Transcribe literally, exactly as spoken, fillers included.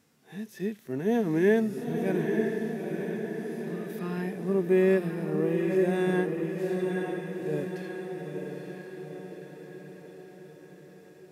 That's it for now, man. I gotta modify a little bit. I gotta raise that.